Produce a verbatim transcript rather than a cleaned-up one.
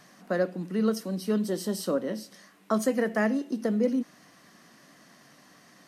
per a complir les funcions assessores, el secretari i també l'interventor